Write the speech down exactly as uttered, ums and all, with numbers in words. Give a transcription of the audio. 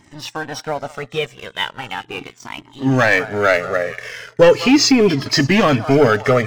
just for this girl to forgive you, that might not be a good sign. Right, right, right. Well, he seemed to be on board going